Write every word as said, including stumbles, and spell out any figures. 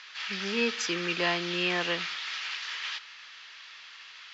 дети миллионеры